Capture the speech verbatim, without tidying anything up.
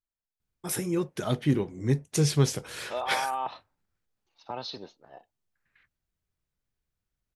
ませんよってアピールをめっちゃしました。ああ、素晴らしいですね。